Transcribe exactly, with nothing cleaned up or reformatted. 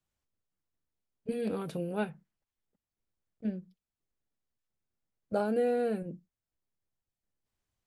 음, 아, 정말. 음. 나는